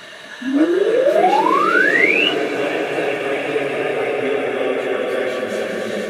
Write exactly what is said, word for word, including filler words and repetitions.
I really appreciate it.